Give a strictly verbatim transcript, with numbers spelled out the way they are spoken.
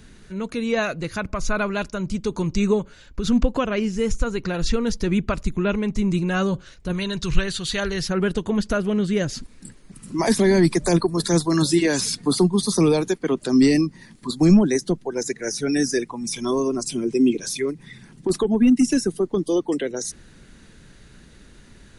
No quería dejar pasar a hablar tantito contigo, pues un poco a raíz de estas declaraciones. Te vi particularmente indignado también en tus redes sociales. Alberto, ¿cómo estás? Buenos días. Maestra Gaby, ¿qué tal? ¿Cómo estás? Buenos días. Pues un gusto saludarte, pero también pues muy molesto por las declaraciones del Comisionado Nacional de Migración. Pues como bien dices, se fue con todo contra las